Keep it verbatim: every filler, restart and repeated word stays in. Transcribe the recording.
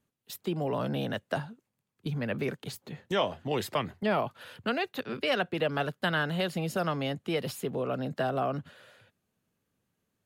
stimuloi niin, että ihminen virkistyy. Joo, muistan. Joo. No nyt vielä pidemmälle tänään Helsingin Sanomien tiedesivuilla, niin täällä on